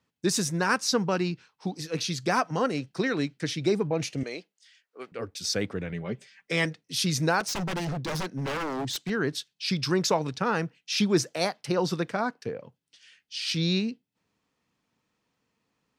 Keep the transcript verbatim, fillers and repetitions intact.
This is not somebody who, like, she's got money, clearly, because she gave a bunch to me, or to Sacred anyway. And she's not somebody who doesn't know spirits. She drinks all the time. She was at Tales of the Cocktail. She